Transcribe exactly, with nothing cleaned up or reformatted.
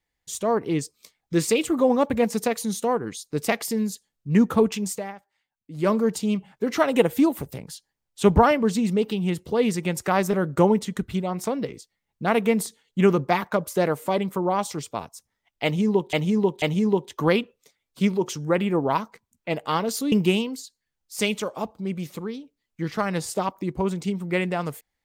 start is the Saints were going up against the Texans starters. The Texans, new coaching staff, younger team, they're trying to get a feel for things. So Bryan Bresee making his plays against guys that are going to compete on Sundays, not against, you know, the backups that are fighting for roster spots. And he looked, and he looked, and he looked great. He looks ready to rock. And honestly, in games, Saints are up maybe three. You're trying to stop the opposing team from getting down the field.